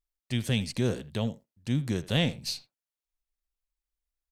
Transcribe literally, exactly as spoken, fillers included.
do things good. Don't do good things.